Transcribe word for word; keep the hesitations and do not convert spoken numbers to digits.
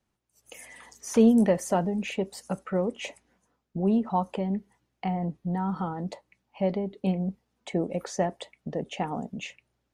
Seeing the Southern ships approach, "Weehawken" and "Nahant" headed in to accept the challenge.